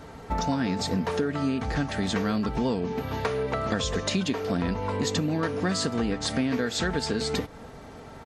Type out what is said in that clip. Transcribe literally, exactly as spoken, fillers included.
Clients in thirty-eight countries around the globe. Our strategic plan is to more aggressively expand our services to